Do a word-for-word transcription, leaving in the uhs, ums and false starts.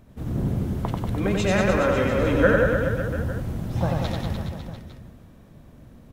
What makes you hang around here until you hurt? Thanks.